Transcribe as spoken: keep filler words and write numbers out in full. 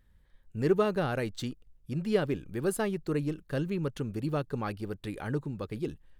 நிர்வாக ஆராய்ச்சி, இந்தியாவில் விவசாயத் துறையில் கல்வி மற்றும் விரிவாக்கம் ஆகியவற்றை அணுகும் வகையில்